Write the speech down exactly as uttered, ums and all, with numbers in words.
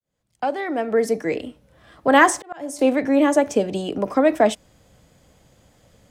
Other members agree. When asked about his favorite greenhouse activity, McCormick Fresh